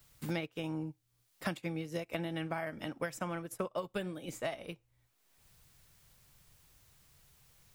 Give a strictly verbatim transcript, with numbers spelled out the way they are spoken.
making country music in an environment where someone would so openly say,